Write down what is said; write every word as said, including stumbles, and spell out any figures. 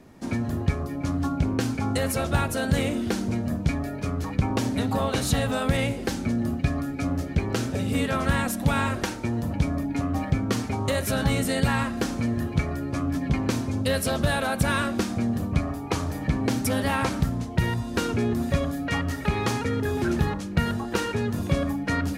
It's about to leave. I'm cold and shivery. He don't ask why. It's an easy lie. It's a better time to die.